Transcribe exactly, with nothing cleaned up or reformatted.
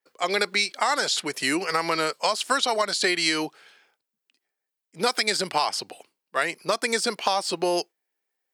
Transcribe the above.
I'm going to be honest with you, and I'm going to also, first I want to say to you, nothing is impossible, right? Nothing is impossible.